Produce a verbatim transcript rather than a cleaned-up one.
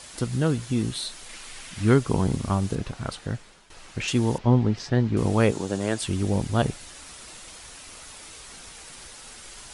It's of no use you're going on there to ask her, for she will only send you away with an answer you won't like.